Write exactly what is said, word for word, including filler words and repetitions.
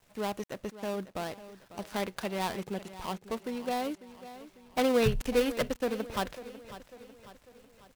throughout this episode, but I'll try to cut it out as much as possible for you guys. Anyway, today's episode of the podcast